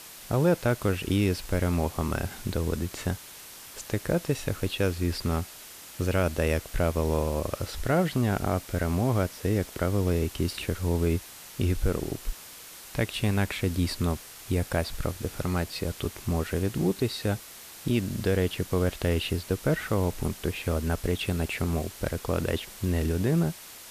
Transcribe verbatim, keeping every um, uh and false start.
Але також і з перемогами доводиться стикатися, хоча, звісно, зрада, як правило, справжня, а перемога – це, як правило, якийсь черговий гіперлуп. Так чи інакше, дійсно, якась правдеформація тут може відбутися. І, до речі, повертаючись до першого пункту, ще одна причина, чому перекладач не людина,